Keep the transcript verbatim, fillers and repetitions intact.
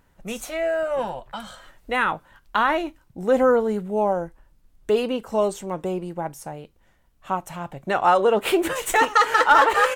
Me too. Oh. Now, I literally wore baby clothes from a baby website. Hot Topic. No, a Little King Petite. um,